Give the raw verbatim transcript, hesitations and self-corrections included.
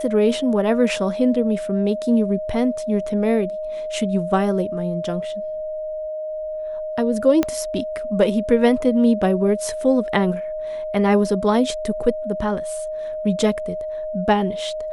consideration whatever shall hinder me from making you repent your temerity, should you violate my injunction." I was going to speak, but he prevented me by words full of anger, and I was obliged to quit the palace, rejected, banished,